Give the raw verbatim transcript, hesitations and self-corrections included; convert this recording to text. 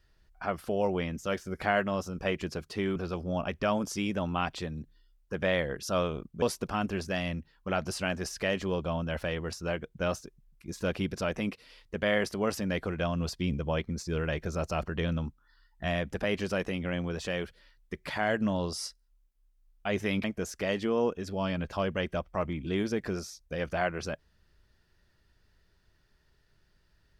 have four wins. Like, so the Cardinals and Patriots have two, because of one. I don't see them matching the Bears. So plus the Panthers then will have the strength of schedule go in their favour, so they'll st- still keep it. So I think the Bears, the worst thing they could have done was beating the Vikings the other day, because that's after doing them. Uh, the Patriots, I think, are in with a shout. The Cardinals, I think, I think the schedule is why in a tie break they'll probably lose it, because they have the harder set.